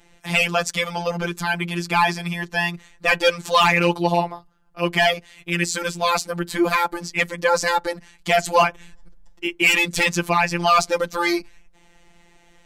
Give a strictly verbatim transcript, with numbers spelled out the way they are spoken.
hey, let's give him a little bit of time to get his guys in here thing. That didn't fly at Oklahoma, okay? And as soon as loss number two happens, if it does happen, guess what? It, it intensifies in loss number three.